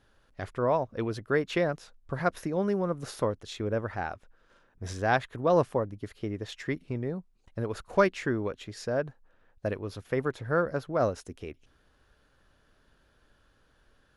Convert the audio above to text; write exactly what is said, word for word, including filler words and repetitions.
After all, it was a great chance, perhaps the only one of the sort that she would ever have. Missus Ashe could well afford to give Katy this treat, he knew, and it was quite true what she said, that it was a favor to her as well as to Katy.